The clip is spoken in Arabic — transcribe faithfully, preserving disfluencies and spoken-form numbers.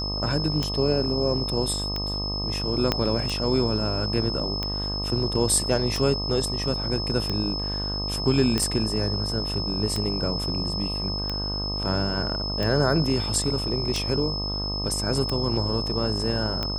احدد مستواي اللي هو متوسط، مش هقول لك ولا وحش قوي ولا جامد قوي، في المتوسط يعني. شويه ناقصني شويه حاجات كده في ال... في كل السكيلز، يعني مثلا في الليسننج او في السبيكنج. ف يعني انا عندي حصيله في الانجليش حلوه، بس عايز اطور مهاراتي بقى ازاي